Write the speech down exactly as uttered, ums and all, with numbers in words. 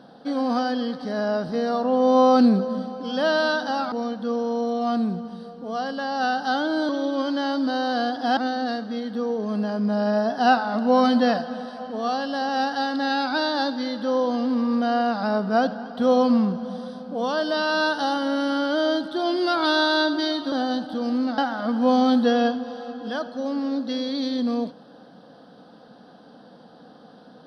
أيها الكافرون لا أعبدون ولا أنتم ما أعبدون ما أعبد ولا أنا عابد ما عبدتم ولا أنتم عابدون أعبد لكم دينكم